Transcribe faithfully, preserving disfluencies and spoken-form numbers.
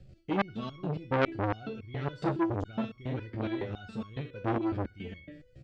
ان غاروں کی دیکھ بھال ریاست گجرات کے محکمہ آثار قدیمہ کرتی ہے۔